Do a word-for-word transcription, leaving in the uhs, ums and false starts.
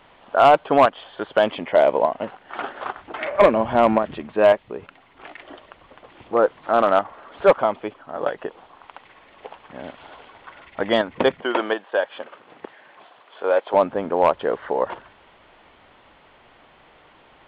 Not too much suspension travel on it. I don't know how much exactly, but I don't know. Still comfy. I like it. Yeah. Again, thick through the midsection, so that's one thing to watch out for.